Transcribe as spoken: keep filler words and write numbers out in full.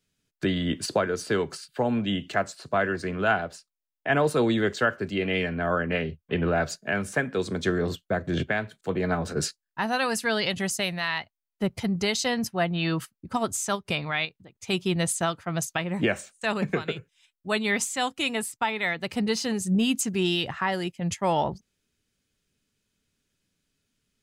the spider silks from the cat spiders in labs. And also we've extracted D N A and R N A in the labs and sent those materials back to Japan for the analysis. I thought it was really interesting that the conditions when you, you call it silking, right? Like taking the silk from a spider. Yes. So funny. When you're silking a spider, the conditions need to be highly controlled.